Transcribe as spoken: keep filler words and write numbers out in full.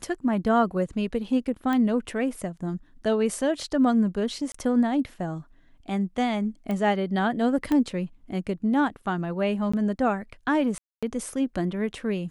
took my dog with me, but he could find no trace of them, though we searched among the bushes till night fell. And then, as I did not know the country, and could not find my way home in the dark, I decided to sleep under a tree.